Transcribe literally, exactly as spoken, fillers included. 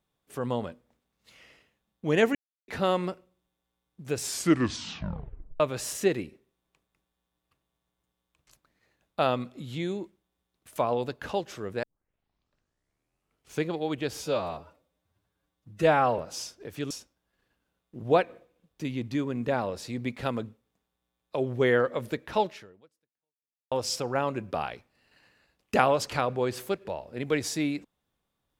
for a moment. Whenever you become the citizen of a city, um, you follow the culture of that. Think about what we just saw. Dallas. If you listen, what do you do in Dallas? You become a, aware of the culture. What's Dallas surrounded by? Dallas Cowboys football. Anybody see